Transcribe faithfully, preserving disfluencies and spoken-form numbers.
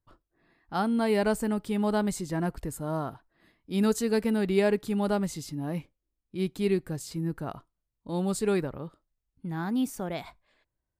あんなやらせの肝試しじゃなくてさ、命がけのリアル肝試ししない？生きるか死ぬか。面白いだろ？何それ。